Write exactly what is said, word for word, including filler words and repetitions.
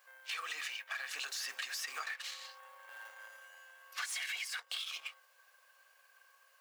Eu o levei para a Vila dos Hebreus, senhora. Você fez o quê?